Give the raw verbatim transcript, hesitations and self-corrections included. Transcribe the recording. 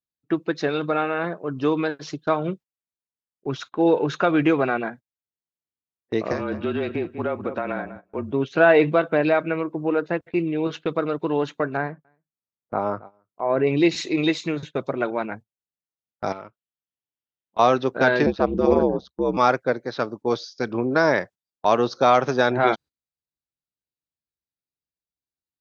YouTube पे channel बनाना है और जो मैं सीखा हूँ उसको उसका वीडियो बनाना है। ठीक है। अ, जो जो है कि पूरा बताना है। और दूसरा, एक बार पहले आपने मेरे को बोला था कि न्यूज़पेपर मेरे को रोज पढ़ना है हाँ। और इंग्लिश इंग्लिश न्यूज़पेपर लगवाना है। हाँ। और जो अ, कठिन शब्द हो तो उसको मार्क करके शब्दकोश से ढूंढना है और उसका अर्थ जान के हाँ